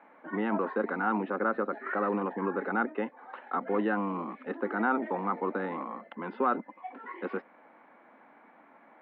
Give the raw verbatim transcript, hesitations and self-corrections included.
miembros del canal. Muchas gracias a cada uno de los miembros del canal que apoyan este canal con un aporte mensual. Eso es